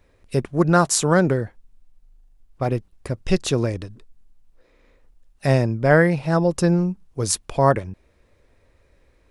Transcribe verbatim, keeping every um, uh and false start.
It would not surrender, but it capitulated. And Barry Hamilton was pardoned.